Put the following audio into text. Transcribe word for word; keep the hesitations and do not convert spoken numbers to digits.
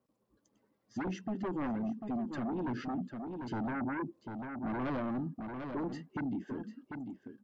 Sie spielte Rollen im tamilischen, Telugu, Malayalam und Hindi-Film.